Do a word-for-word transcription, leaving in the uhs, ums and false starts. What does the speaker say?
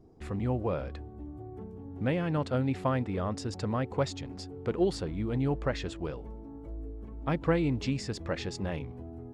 from your word. May I not only find the answers to my questions, but also you and your precious will. I pray in Jesus' precious name.